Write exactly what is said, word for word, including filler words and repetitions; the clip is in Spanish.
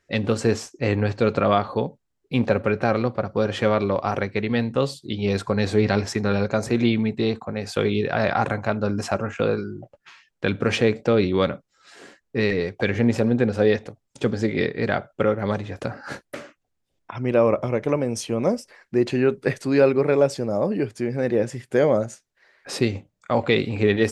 Entonces, eh, nuestro trabajo, interpretarlo para poder llevarlo a requerimientos y es con eso ir haciendo el alcance y límites, con eso ir eh, arrancando el desarrollo del, del proyecto y bueno, eh, pero yo inicialmente no sabía esto. Yo pensé que era programar y ya está. Ah, mira, ahora, ahora que lo mencionas, de hecho yo estudio algo relacionado, yo estudio ingeniería de sistemas. Sí, ok, ingeniería de